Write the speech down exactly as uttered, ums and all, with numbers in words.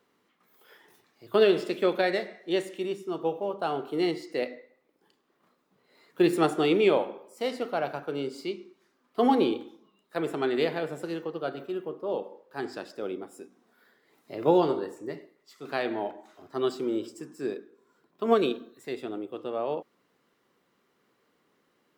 このようにして教会でイエス・キリストのご降誕を記念してクリスマスの意味を聖書から確認し、共に神様に礼拝を捧げることができることを感謝しております。午後のですね、祝会も楽しみにしつつ、共に聖書の御言葉を